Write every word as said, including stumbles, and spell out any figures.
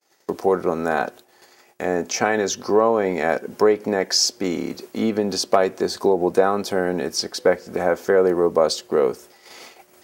reported on that. And China's growing at breakneck speed. Even despite this global downturn, it's expected to have fairly robust growth.